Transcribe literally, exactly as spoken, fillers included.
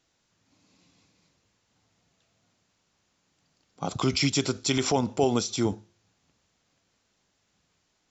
отключить этот телефон полностью